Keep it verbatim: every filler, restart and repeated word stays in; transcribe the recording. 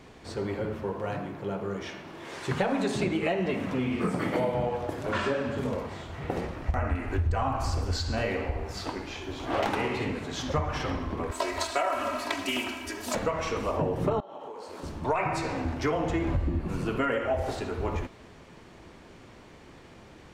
So we hope for a brand new collaboration. So can we just see the ending, please, of Dead to Loss? Apparently, the dance of the snails, which is creating the destruction of the experiment, indeed the destruction of the whole film. Of course, it's bright and jaunty. It's the very opposite of what you